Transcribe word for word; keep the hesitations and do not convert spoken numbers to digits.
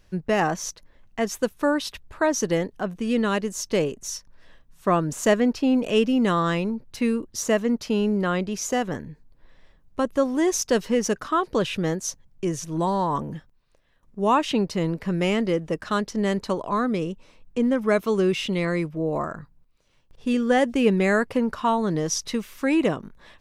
best as the first President of the United States from seventeen eighty-nine to seventeen ninety-seven. But the list of his accomplishments is long. Washington commanded the Continental Army in the Revolutionary War. He led the American colonists to freedom